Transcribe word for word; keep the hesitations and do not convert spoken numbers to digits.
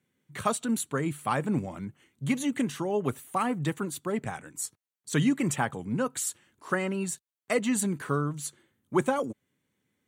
Custom Spray five in one gives you control with five different spray patterns, so you can tackle nooks, crannies, edges, and curves without